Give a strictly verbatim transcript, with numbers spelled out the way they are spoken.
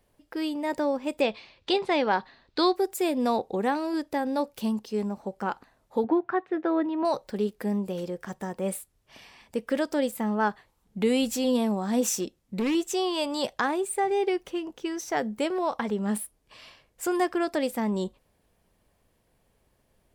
育員などを経て、現在は動物園のオランウータンの研究のほか、保護活動にも取り組んでいる方です。で、黒鳥さんは類人猿を愛し、類人猿に愛される研究者でもあります。そんな黒鳥さんに